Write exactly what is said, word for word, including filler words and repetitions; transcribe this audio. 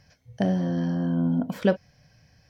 Uh, afgelopen